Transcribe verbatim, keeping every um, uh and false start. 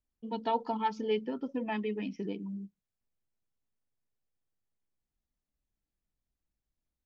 बताओ कहाँ से लेते हो, तो फिर मैं भी वहीं से ले लूंगी।